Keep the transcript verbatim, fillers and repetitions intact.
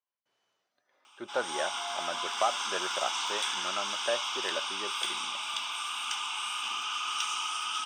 Tuttavia, la maggior parte delle tracce non hanno testi relativi al crimine.